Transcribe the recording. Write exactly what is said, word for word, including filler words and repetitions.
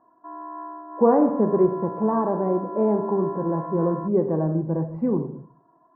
Quei sedrezza claramein era encunter la teologia dalla liberaziun.